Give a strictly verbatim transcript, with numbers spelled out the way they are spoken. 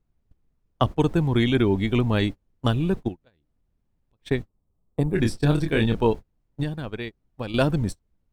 അപ്പുറത്തെ മുറിയിലെ രോഗികളുമായി നല്ല കൂട്ടായി, പക്ഷേ എന്റെ ഡിസ്ചാർജ് കഴിഞ്ഞപ്പോ ഞാൻ അവരെ വല്ലാതെ മിസ്